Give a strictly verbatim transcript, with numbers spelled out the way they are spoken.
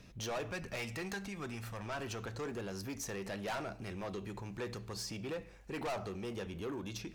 Joypad è il tentativo di informare i giocatori della Svizzera italiana nel modo più completo possibile riguardo media videoludici